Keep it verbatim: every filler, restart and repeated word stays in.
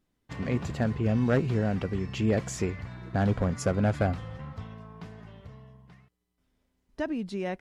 from eight to ten p m right here on W G X C ninety point seven F M. W G X